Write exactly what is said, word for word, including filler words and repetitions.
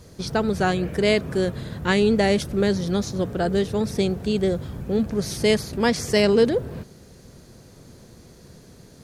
Estamos a crer que ainda este mês os nossos operadores vão sentir um processo mais célere